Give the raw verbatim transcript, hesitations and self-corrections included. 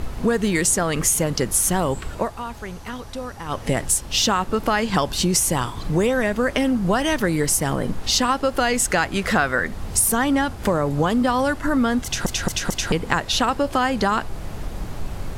Whether you're selling scented soap or offering outdoor outfits, Shopify helps you sell. Wherever and whatever you're selling, Shopify's got you covered. Sign up for a one dollar per month trial tr- tr- tr- at Shopify dot com.